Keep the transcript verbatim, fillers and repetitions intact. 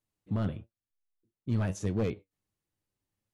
money. You might say, wait,